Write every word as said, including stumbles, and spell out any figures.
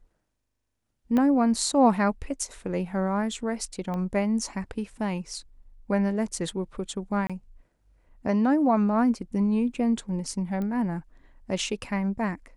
No one saw how pitifully her eyes rested on Ben's happy face when the letters were put away, and no one minded the new gentleness in her manner as she came back,